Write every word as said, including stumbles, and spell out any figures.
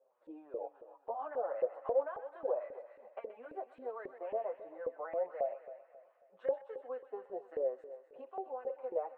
You. Honor it, own up to it, and use it to your advantage in your branding. Just as with businesses, people want to connect